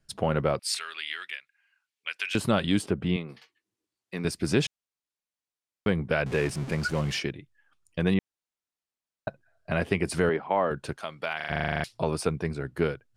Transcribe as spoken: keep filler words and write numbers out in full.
point about surly Jurgen. Like they're just not used to being in this position, having bad days and things going shitty. And then you, and I think it's very hard to come back. All of a sudden things are good.